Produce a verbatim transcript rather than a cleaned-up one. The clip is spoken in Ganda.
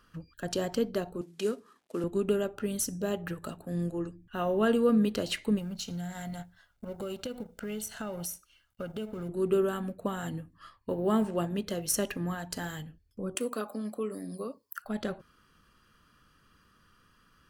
kati ate dda ku ddyo ku luguudo lwa Prince Badru Kakungulu. Awo waliwo mita kikumi mu kinaana. Ng'oyite ku Press House odde ku luguudo lwa Mukwano, obuwanvu bwa mita bisatu mu ataano. Bw'otuuka ku Nkulungo kwata